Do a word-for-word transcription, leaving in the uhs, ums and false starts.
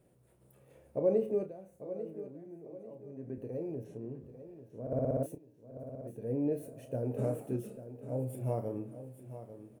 Aber nicht nur das, aber nicht nur rühmen uns auch in den Bedrängnissen, was Bedrängnis standhaftes Ausharren.